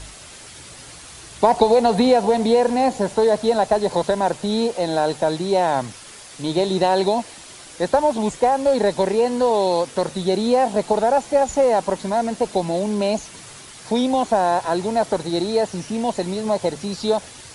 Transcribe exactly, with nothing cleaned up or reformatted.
Paco, buenos días, buen viernes. Estoy aquí en la calle José Martí, en la alcaldía Miguel Hidalgo. Estamos buscando y recorriendo tortillerías. Recordarás que hace aproximadamente como un mes fuimos a algunas tortillerías, hicimos el mismo ejercicio